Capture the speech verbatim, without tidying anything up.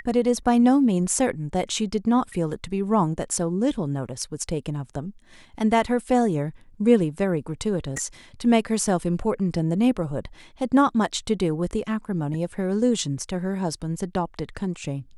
but it is by no means certain that she did not feel it to be wrong that so little notice was taken of them, and that her failure, really very gratuitous, to make herself important in the neighbourhood, had not much to do with the acrimony of her allusions to her husband's adopted country.